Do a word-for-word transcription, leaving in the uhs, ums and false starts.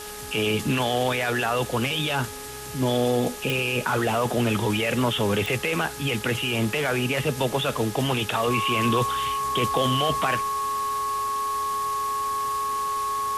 Eh, no he hablado con ella, no he hablado con el gobierno sobre ese tema, y el presidente Gaviria hace poco sacó un comunicado diciendo que como partido